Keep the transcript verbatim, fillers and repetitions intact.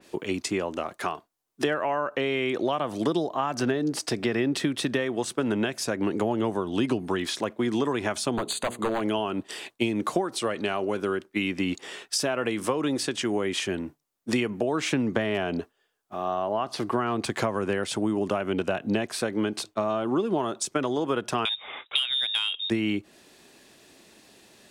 A T L dot com. There are a lot of little odds and ends to get into today. We'll spend the next segment going over legal briefs. Like, we literally have so much stuff going on in courts right now, whether it be the Saturday voting situation, the abortion ban, uh, lots of ground to cover there. So we will dive into that next segment. Uh, I really want to spend a little bit of time on the